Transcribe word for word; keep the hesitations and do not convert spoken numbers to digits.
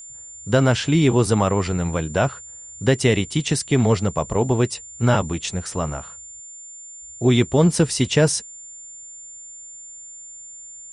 Да нашли его замороженным во льдах, да теоретически можно попробовать на обычных слонах. У японцев сейчас